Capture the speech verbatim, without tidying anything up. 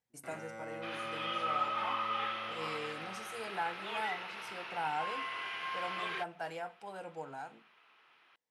distancias para ir de un lugar a otro. Eh, no sé si el águila o no sé si otra ave, pero me encantaría poder volar.